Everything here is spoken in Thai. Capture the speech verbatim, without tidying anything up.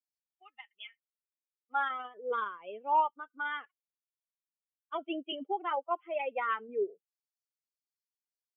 พูดแบบเนี้ยมาหลายรอบมากๆเอาจริงๆพวกเราก็พยายามอยู่